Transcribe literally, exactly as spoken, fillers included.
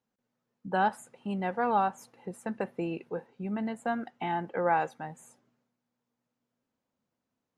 Thus he never lost his sympathy with Humanism and Erasmus.